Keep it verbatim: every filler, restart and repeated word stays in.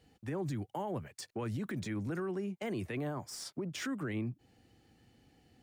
They'll do all of it, while you can do literally anything else. With TruGreen,